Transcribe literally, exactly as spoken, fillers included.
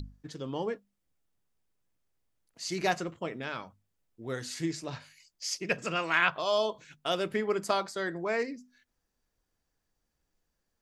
into the moment, she got to the point now where she's like, she doesn't allow other people to talk certain ways.